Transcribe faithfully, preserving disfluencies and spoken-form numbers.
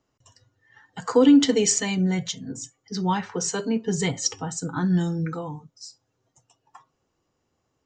According to these same legends, his wife was suddenly possessed by some unknown gods.